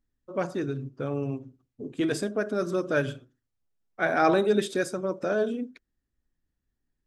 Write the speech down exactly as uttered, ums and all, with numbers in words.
a partida. Então, o killer sempre vai ter uma desvantagem. A- Além de eles terem essa vantagem,